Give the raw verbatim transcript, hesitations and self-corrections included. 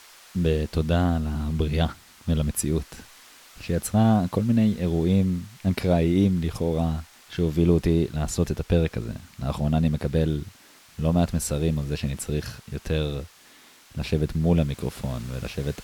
בתודה לבריאה ולמציאות, שיצרה כל מיני אירועים אקראיים לכאורה שהובילו אותי לעשות את הפרק הזה. לאחרונה אני מקבל לא מעט מסרים על זה שאני צריך יותר לשבת מול המיקרופון ולשבת